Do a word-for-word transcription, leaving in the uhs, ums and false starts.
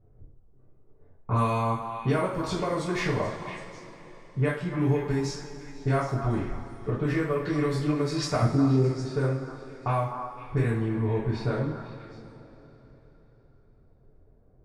A je ale potřeba rozlišovat, jaký dluhopis já kupuji, protože je velký rozdíl mezi státním dluhopisem a firemním dluhopisem.